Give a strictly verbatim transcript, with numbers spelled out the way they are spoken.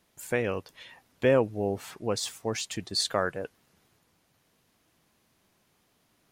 failed, Beowulf was forced to discard it.